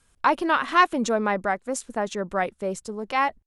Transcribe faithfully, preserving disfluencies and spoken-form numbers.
I cannot half enjoy my breakfast without your bright face to look at.